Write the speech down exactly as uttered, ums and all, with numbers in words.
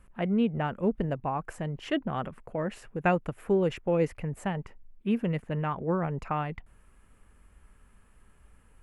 I need not open the box, and should not, of course, without the foolish boy's consent, even if the knot were untied.